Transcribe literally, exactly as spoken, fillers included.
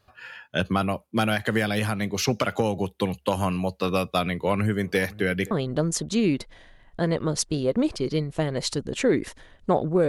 Et mä, en ole, mä en ole ehkä vielä ihan niinku superkoukuttunut tohon, mutta tota, niinku on hyvin tehty. Ja di- unsubdued, and it must be admitted in fairness to the truth, not word